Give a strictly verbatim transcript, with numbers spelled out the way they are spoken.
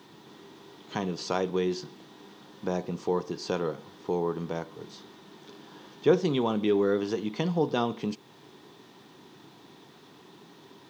kind of sideways, back and forth, et cetera, forward and backwards. The other thing you want to be aware of is that you can hold down control